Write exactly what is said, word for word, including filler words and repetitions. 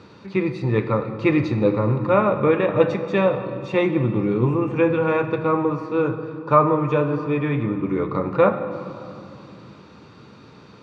Kir içinde, kir içinde kanka. Böyle açıkça şey gibi duruyor. Uzun süredir hayatta kalması, kalma mücadelesi veriyor gibi duruyor kanka.